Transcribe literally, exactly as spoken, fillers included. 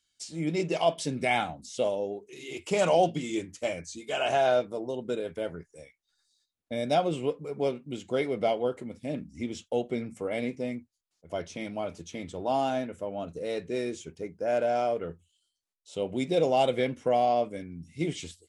you need the ups and downs. So it can't all be intense. You got to have a little bit of everything. And that was what, what was great about working with him. He was open for anything. If I change, wanted to change a line, if I wanted to add this or take that out, or so we did a lot of improv, and he was just a